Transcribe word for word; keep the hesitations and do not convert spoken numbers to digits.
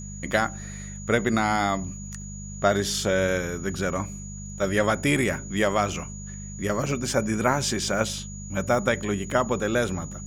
Πρέπει να πάρεις, ε, δεν ξέρω, τα διαβατήρια. Διαβάζω. Διαβάζω τις αντιδράσεις σας μετά τα εκλογικά αποτελέσματα.